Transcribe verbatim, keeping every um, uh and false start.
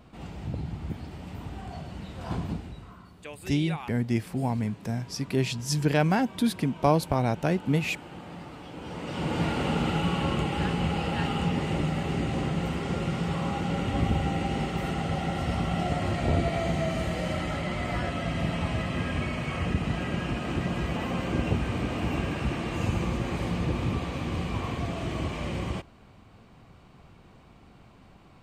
et un défaut en même temps. C'est que je dis vraiment tout ce qui me passe par la tête, mais je...